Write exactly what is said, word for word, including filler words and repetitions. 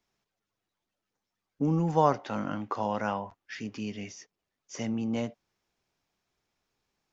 Unu vorton ankoraŭ, ŝi diris, se mi ne